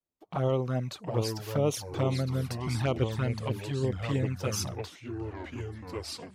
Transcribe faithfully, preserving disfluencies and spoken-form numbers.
Ireland was Ireland the first permanent was inhabitant, permanent of European inhabitant descent. Of European descent.